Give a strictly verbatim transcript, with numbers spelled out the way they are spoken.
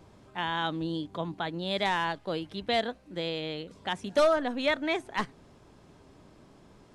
a mi compañera coequiper de casi todos los viernes, a